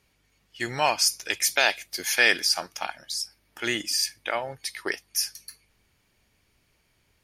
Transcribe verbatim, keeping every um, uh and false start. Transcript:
You must expect to fail sometimes. Please don't quit.